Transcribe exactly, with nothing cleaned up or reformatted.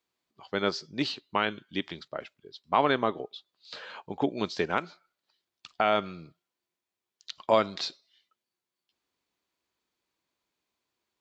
Auch wenn das nicht mein Lieblingsbeispiel ist. Machen wir den mal groß und gucken uns den an. Ähm, und